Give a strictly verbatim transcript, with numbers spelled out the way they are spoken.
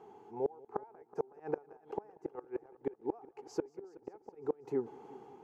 more product to land on that plant in order to have good luck. So you're definitely going to